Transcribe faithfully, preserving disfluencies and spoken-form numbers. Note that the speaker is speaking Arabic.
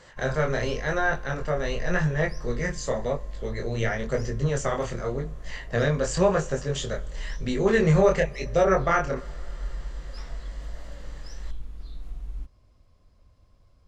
انا فاهمه ايه، انا انا فاهمه ايه، انا هناك واجهت صعوبات، واجه- ويعني كانت الدنيا صعبه في الاول. تمام، بس هو ما استسلمش ده. بيقول ان هو كان بيتدرب بعد لما